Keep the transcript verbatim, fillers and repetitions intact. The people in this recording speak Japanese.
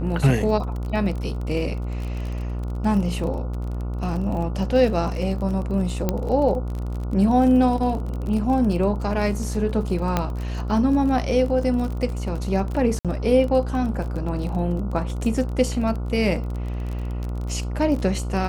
もうそこは諦めていて、なんでしょう、あの例えば英語の文章を日本の日本にローカライズするときはあのまま英語で持ってきちゃうと、やっぱりその英語感覚の日本語が引きずってしまって、しっかりとした